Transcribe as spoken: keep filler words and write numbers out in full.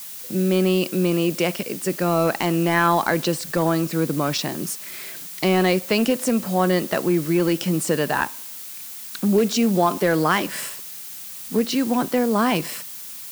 many, many decades ago and now are just going through the motions. And I think it's important that we really consider that. Would you want their life? Would you want their life?